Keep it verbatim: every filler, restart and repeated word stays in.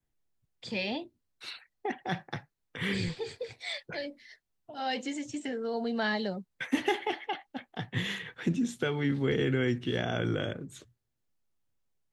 ¿Qué? Ay, ay, ese chiste estuvo muy malo. Oye, está muy bueno, ¿de qué hablas?